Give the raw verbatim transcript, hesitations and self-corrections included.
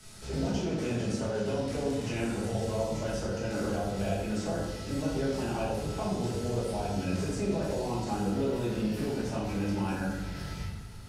Once you get the engine started, don't, don't jam the whole valve and try to start generating right off the bat. You know, start and let the airplane idle for probably four to five minutes. It seems like a long time, but literally the fuel consumption is minor.